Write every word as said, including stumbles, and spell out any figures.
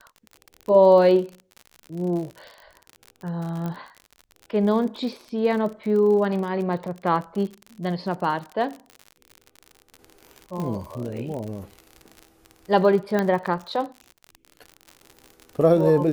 Poi, uh, uh, che non ci siano più animali maltrattati da nessuna parte. Mm, Poi, buono. l'abolizione della caccia. Però le, Poi,